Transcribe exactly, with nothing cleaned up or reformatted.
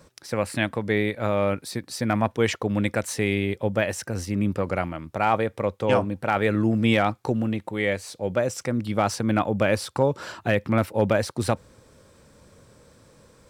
si vlastně jakoby uh, si, si namapuješ komunikaci O B S s jiným programem. Právě proto jo. mi právě Lumia komunikuje s OBSkem, dívá se mi na O B S ko a jakmile v O B S ku zap